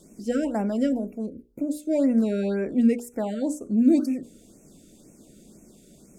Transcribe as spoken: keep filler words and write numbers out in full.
bien la manière dont on conçoit une, une expérience module.